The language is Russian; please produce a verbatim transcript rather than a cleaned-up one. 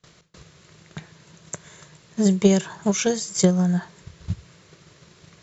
сбер уже сделано